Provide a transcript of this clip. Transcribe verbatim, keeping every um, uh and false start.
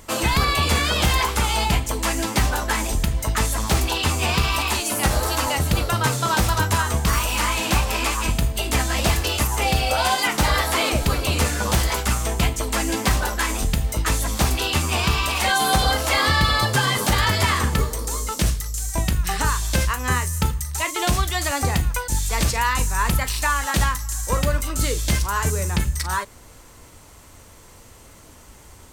Hayi wena, hayi.